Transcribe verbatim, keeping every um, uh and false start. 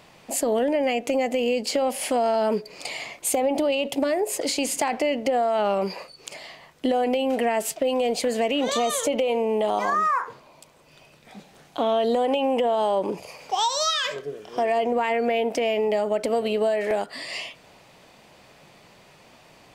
old, and I think at the age of uh, seven to eight months, she started uh, learning grasping, and she was very interested in uh, uh, learning uh, her environment and uh, whatever we were uh,